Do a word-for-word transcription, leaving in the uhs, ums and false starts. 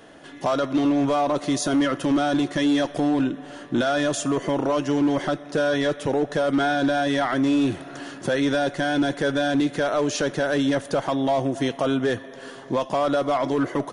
قال ابن المبارك: سمعت مالكا يقول: لا يصلح الرجل حتى يترك ما لا يعنيه، فإذا كان كذلك أوشك أن يفتح الله في قلبه. وقال بعض الحكام: